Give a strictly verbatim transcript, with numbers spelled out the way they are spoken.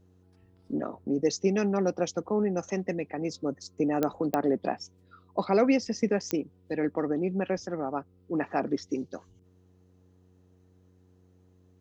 No, mi destino no lo trastocó un inocente mecanismo destinado a juntar letras. Ojalá hubiese sido así, pero el porvenir me reservaba un azar distinto.